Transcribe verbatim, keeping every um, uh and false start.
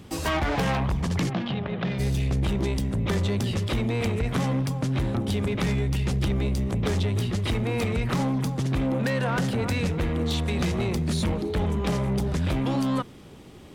Kimi büyük, kimi böcek, kimi kum. Kimi büyük, kimi böcek, kimi kum. Merak edip hiçbirini sordum mu? Bunlar